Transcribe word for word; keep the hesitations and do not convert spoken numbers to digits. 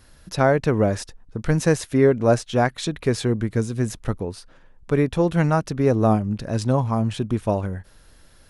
Tired to rest, the princess feared lest Jack should kiss her because of his prickles, but he told her not to be alarmed, as no harm should befall her.